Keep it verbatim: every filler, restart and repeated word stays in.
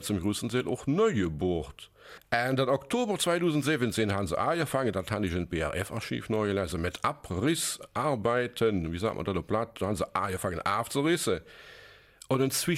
zum größten Teil auch Neugeburt. Und im Oktober zweitausendsiebzehn haben sie angefangen, das habe ich in B R F-Archiv neu gelesen, mit Abrissarbeiten, wie sagt man da, der Blatt, da haben sie angefangen aufzurissen. Und inzwischen